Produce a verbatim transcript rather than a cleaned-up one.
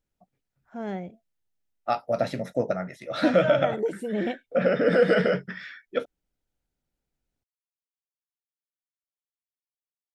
はい。あ、私も福岡なんですよ。あ、そうなんですね。